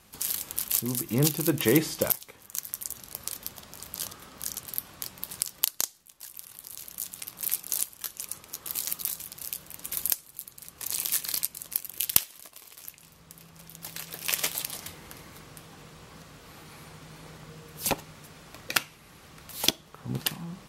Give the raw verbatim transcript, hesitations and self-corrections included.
Move into the J stack. Come on.